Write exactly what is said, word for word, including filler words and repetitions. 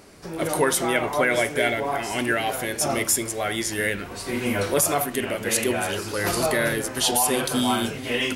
Of course, when you have a player like that on, on your offense, it makes things a lot easier. And let's not forget about their skill position players. Those guys, Bishop Sankey,